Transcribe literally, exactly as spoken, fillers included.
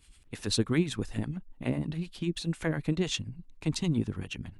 If this agrees with him, and he keeps in fair condition, continue the regimen.